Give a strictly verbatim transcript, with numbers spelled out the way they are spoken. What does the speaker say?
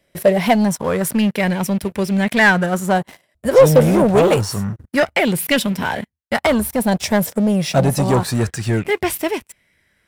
färga hennes hår, jag sminkade henne, alltså hon tog på sig mina kläder, alltså så här, det var så mm, roligt. Alltså. Jag älskar sånt här. Jag älskar sån här transformation. Ja, det tycker jag också är jättekul. Det är det bästa jag vet.